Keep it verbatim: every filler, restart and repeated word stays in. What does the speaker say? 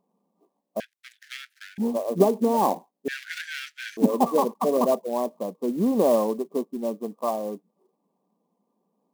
Right now. Yeah, we're going to pull it up and watch that. So you know that Christy Nugent fired